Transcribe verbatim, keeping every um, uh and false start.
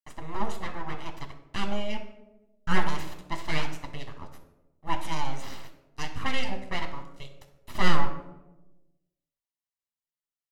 has the most number one hits of any artist besides the Beatles, which is a pretty incredible feat. So,